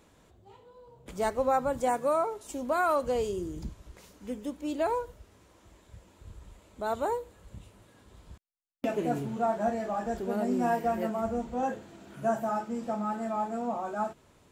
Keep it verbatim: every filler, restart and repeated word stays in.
जागो बाबर जागो, सुबह हो गई। दूध पी लो बाबर। जब तक पूरा घर इबादत को नहीं आएगा नमाजों पर, दस आदमी कमाने वालों हालात